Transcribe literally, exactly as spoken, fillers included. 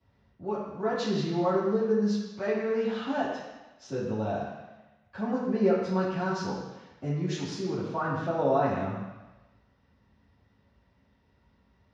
"What wretches you are to live in this beggarly hut", said the lad. "Come with me up to my castle, and you shall see what a fine fellow I am."